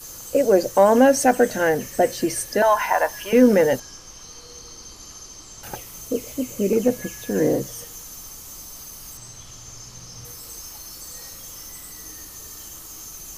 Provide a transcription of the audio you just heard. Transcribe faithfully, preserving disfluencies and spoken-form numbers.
It was almost supper time, but she still had a few minutes. Look how pretty the picture is.